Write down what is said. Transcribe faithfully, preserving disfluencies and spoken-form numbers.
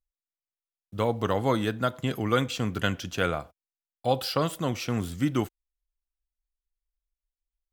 Dobrowo jednak nie ulękł się dręczyciela. Otrząsnął się z widów